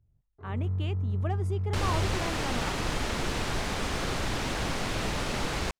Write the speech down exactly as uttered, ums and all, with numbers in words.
அனிகேத் இவ்வளவு சீக்கிரமா ஓடிட்டானா?